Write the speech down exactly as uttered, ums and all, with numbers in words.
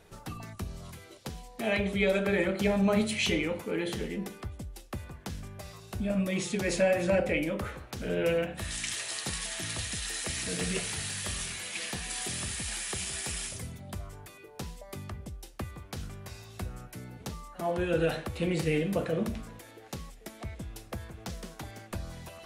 Herhangi bir yara bere yok. Yanma hiçbir şey yok. Öyle söyleyeyim. Yanma hissi vesaire zaten yok. Ee, şöyle bir kabloyu da temizleyelim bakalım.